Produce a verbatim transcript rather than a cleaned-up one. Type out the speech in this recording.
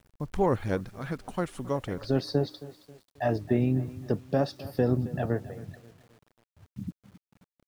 My poor head, I had quite forgotten it. Exorcist as being the best film ever made.